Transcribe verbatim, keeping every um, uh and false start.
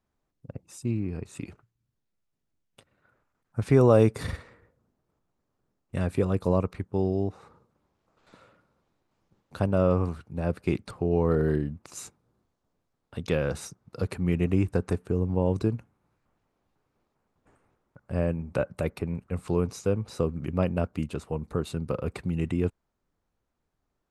I see, I see. I feel like, yeah, I feel like a lot of people kind of navigate towards, I guess, a community that they feel involved in, and that that can influence them. So it might not be just one person, but a community of